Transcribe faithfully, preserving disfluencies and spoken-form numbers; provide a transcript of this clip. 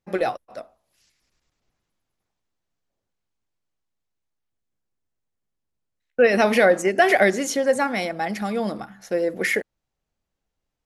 不了的。对，它不是耳机，但是耳机其实在家里面也蛮常用的嘛，所以不是。